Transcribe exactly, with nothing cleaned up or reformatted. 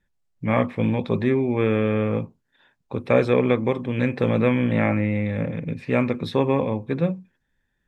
معاك في النقطة دي. وكنت عايز أقول لك برضو إن أنت مادام يعني في عندك إصابة أو كده،